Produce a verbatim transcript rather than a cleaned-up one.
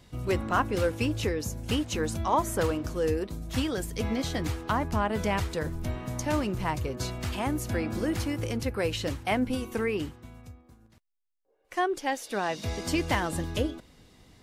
With popular features, features also include keyless ignition, iPod adapter, towing package, hands-free Bluetooth integration, M P three. Come test drive the two thousand eight